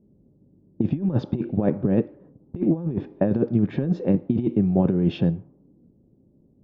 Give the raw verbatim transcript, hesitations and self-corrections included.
If you must pick white bread, pick one with added nutrients and eat it in moderation.